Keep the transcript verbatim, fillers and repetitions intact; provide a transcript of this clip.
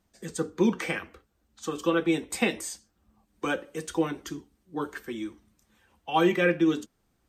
It's a boot camp, so it's going to be intense, but it's going to work for you. All you got to do is